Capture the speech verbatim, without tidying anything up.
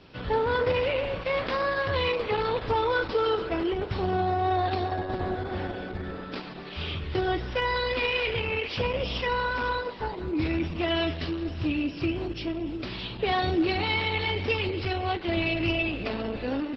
让月亮见证我对你有多